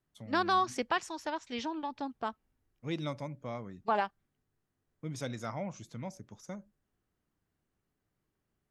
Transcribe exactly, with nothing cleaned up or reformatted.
Non, non, Son... c'est pas le sens inverse, les gens ne l'entendent pas. Oui, ils ne l'entendent pas, oui. Voilà. Oui, mais ça les arrange, justement, c'est pour ça.